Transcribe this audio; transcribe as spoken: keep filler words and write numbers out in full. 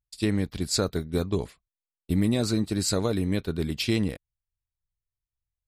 с теми тридцатых годов, и меня заинтересовали методы лечения,